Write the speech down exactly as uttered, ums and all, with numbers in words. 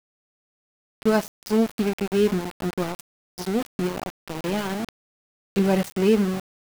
du hast so viel gegeben und du hast so viel auch gelernt über das Leben